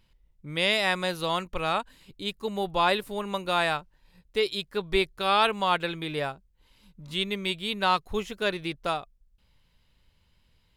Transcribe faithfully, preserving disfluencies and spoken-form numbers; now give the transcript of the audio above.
में अमेज़ान परा इक मोबाइल फोन मंगाया ते इक बेकार माडल मिलेआ जिन मिगी नाखुश करी दित्ता।